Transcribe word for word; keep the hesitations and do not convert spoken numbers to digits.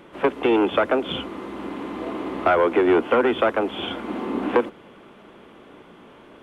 fifteen seconds. I will give you thirty seconds.